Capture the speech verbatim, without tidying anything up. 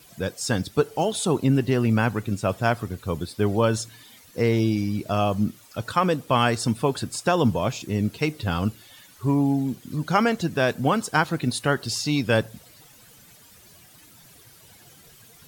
that sense. But also in the Daily Maverick in South Africa, Cobus, there was a um, a comment by some folks at Stellenbosch in Cape Town who who commented that once Africans start to see that